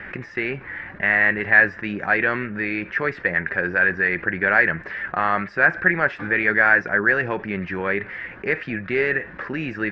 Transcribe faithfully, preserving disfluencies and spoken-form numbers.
you can see, and it has the item, the choice band, because that is a pretty good item. Um, so that's pretty much the video, guys. I really hope you enjoyed. If you did, please leave